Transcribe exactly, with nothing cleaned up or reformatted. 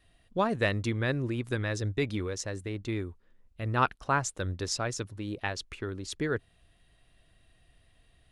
Why then do men leave them as ambiguous as they do, and not class them decisively as purely spiritual?